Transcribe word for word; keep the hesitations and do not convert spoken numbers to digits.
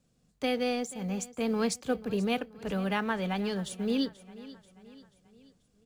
ustedes en este nuestro primer programa del año dos mil